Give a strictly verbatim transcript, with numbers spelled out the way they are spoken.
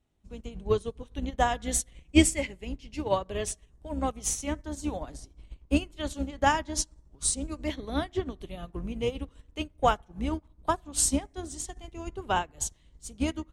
cinquenta e duas oportunidades e servente de obras, com novecentas e onze. Entre as unidades, o Cine Uberlândia, no Triângulo Mineiro, tem quatro mil quatrocentas e setenta e oito vagas, seguido